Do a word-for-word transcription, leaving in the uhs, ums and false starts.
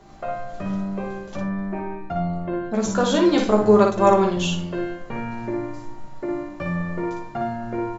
Расскажи мне про город Воронеж.